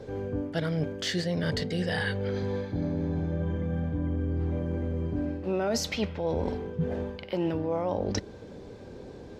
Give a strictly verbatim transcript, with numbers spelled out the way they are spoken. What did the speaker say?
But I'm choosing not to do that. Most people in the world